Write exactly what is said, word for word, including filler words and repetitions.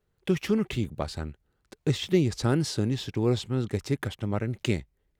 تُہۍ چھِو نہٕ ٹھیٖک باسان تہٕ أسۍ چھِنہٕ یژھان سٲنس سٹورس منٛز گژھِ کسٹمرن کینٛہہ۔